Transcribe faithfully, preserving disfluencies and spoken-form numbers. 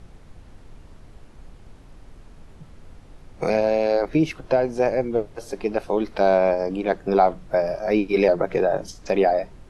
آه، مفيش، كنت قاعد زهقان بس كده، فقلت اجيلك نلعب آه، اي لعبة كده سريعة يعني.